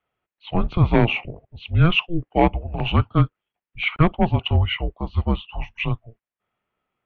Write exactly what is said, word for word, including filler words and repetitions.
Słońce zaszło, zmierzch padł na rzekę i światła zaczęły się ukazywać wzdłuż brzegu.